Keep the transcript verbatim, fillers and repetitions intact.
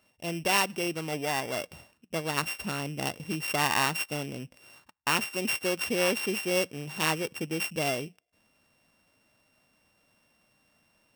and Dad gave him a wallet the last time that he saw Austin, and Austin still cherishes it and has it to this day.